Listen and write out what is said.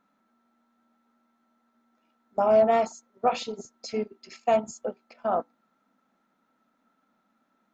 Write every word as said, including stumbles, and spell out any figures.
Lioness rushes to defense of cub.